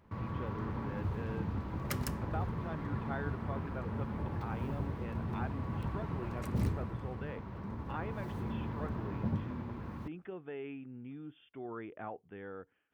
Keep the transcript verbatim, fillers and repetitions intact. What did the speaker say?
each other that uh, about the time you're tired of talking about a subject that I am, and I'm struggling, I've been thinking about this all day, I am actually struggling to think of a news story out there